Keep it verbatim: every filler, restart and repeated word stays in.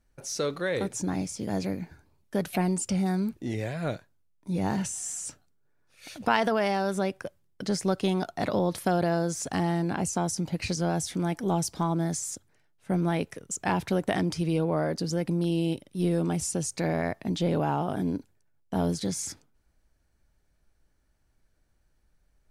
That's so great. That's nice. You guys are good friends to him. Yeah. Yes. By the way, I was like just looking at old photos and I saw some pictures of us from like Las Palmas from like after like the M T V Awards. It was like me, you, my sister, and JWoww. And that was just